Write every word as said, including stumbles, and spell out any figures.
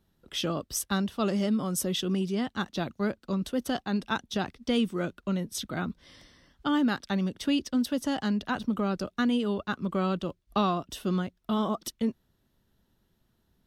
Shops, and follow him on social media at Jack Rook on Twitter and at Jack Dave Rook on Instagram. I'm at Annie McTweet on Twitter and at mcgrath dot annie or at mcgrath dot art for my art in